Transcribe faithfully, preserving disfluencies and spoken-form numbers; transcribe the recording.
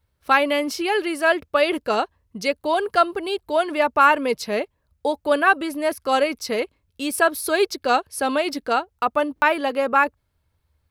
financial result पढ़ि कऽ जे कोन कम्पनी कोन व्यापारमे छै, ओ कोना बिजनेस करैत छै, ईसब सोचि कऽ समझि कऽ अपन पाइ लगयबाक